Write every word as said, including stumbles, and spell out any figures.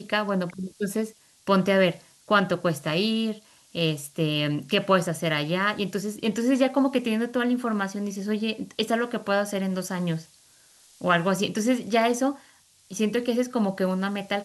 Bueno, pues entonces ponte a ver cuánto cuesta ir, este, qué puedes hacer allá. Y entonces, entonces ya como que teniendo toda la información dices, oye, esto es lo que puedo hacer en dos años o algo así. Entonces ya eso, siento que ese es como que una meta